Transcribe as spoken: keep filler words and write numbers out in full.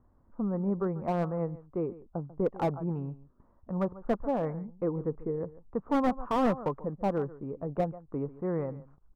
from the neighboring Aramaean state of Bit Adini, and was preparing, it would appear, to form a powerful confederacy against the Assyrians.